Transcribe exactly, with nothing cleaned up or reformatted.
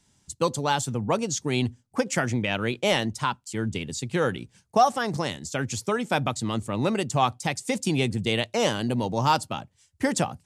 It's built to last with a rugged screen, quick charging battery, and top-tier data security. Qualifying plans start at just thirty-five bucks a month for unlimited talk, text, fifteen gigs of data, and a mobile hotspot. Pure Talk